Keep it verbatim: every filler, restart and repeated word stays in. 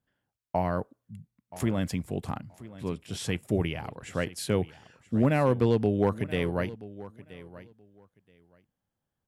are freelancing full time. So let's just say forty hours, right? So one hour billable work a day, right?